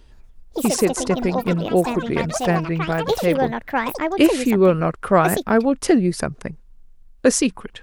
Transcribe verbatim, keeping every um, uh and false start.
He said, stepping in awkwardly and standing by the table. If you will not cry, I will tell you something. A secret.